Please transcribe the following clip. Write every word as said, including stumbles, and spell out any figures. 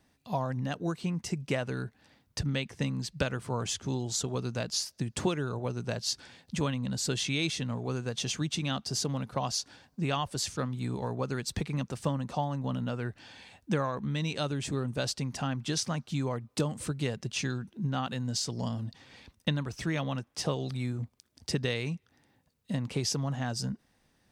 are networking together to make things better for our schools. So whether that's through Twitter or whether that's joining an association or whether that's just reaching out to someone across the office from you or whether it's picking up the phone and calling one another, there are many others who are investing time just like you are. Don't forget that you're not in this alone. And number three, I want to tell you today, in case someone hasn't,